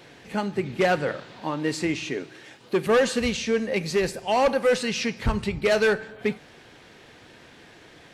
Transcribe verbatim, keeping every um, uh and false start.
Come together on this issue. Diversity shouldn't exist. All diversity should come together.